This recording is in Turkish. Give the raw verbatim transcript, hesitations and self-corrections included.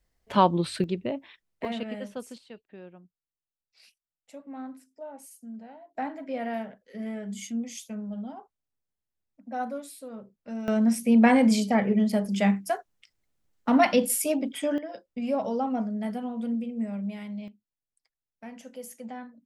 tablosu gibi. O şekilde Evet. satış yapıyorum. Çok mantıklı aslında. Ben de bir ara e, düşünmüştüm bunu. Daha doğrusu e, nasıl diyeyim, ben de dijital ürün satacaktım. Ama Etsy'ye bir türlü üye olamadım. Neden olduğunu bilmiyorum yani. Ben çok eskiden